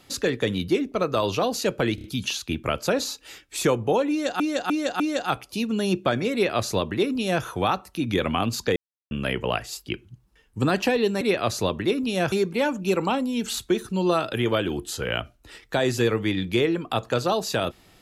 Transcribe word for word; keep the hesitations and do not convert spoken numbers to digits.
Несколько недель продолжался политический процесс, все более и активный по мере ослабления хватки германской военной власти. В начале ослабления ноября в Германии вспыхнула революция. Кайзер Вильгельм отказался от